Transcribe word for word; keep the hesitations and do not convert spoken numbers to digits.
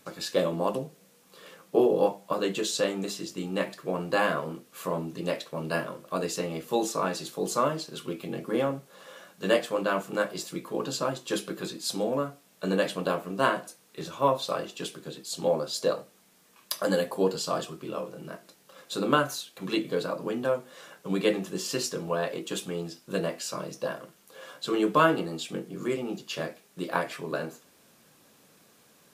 like a scale model? Or are they just saying this is the next one down from the next one down? Are they saying a full size is full size, as we can agree on? The next one down from that is three quarter size, just because it's smaller. And the next one down from that is a half size, just because it's smaller still. And then a quarter size would be lower than that. So the maths completely goes out the window, and we get into this system where it just means the next size down. So when you're buying an instrument, you really need to check the actual length